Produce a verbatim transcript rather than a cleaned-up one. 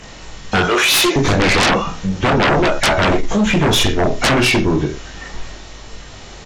Un officier d'état-major demande à parler confidentiellement à Monsieur Baude.